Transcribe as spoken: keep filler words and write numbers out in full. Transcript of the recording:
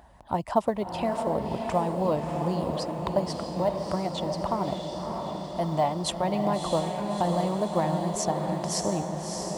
I covered it carefully with dry wood and leaves and placed wet branches upon it, and then, spreading my cloak, I lay on the ground and sank into sleep.